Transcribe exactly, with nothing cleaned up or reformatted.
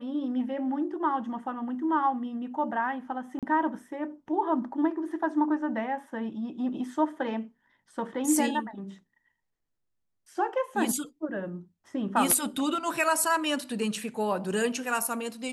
mim, me ver muito mal, de uma forma muito mal, me, me cobrar e falar assim, cara, você, porra, como é que você faz uma coisa dessa? E, e, e sofrer, sofrer Sim. internamente. Só que essa Isso, Débora, sim, fala. isso tudo no relacionamento tu identificou. Durante o relacionamento tu